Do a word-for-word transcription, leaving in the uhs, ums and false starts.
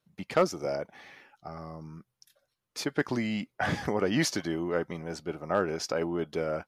because of that, um, typically what I used to do, I mean, as a bit of an artist, I would uh,